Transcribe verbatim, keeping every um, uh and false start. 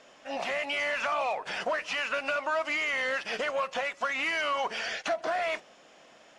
ten years old, which is the number of years it will take for you to pay